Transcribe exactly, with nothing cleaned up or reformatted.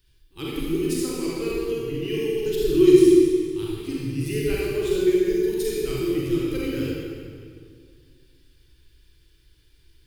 আমি তো ভেবেছিলাম আপনার কোনো বিনিয়োগ উপদেষ্টা রয়েছে, আপনি কি নিজে টাকা পয়সা লেনদেন করছেন তা তো আমি জানতামই না।